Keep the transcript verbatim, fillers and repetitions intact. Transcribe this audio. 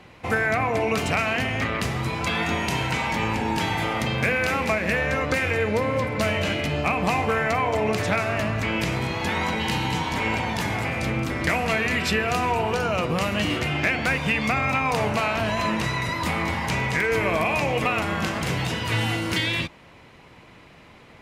There all the time. Yeah, I'm a hillbilly wolf man. I'm hungry all the time. Gonna eat you all up, honey, and make you mine, all mine. Yeah, all mine.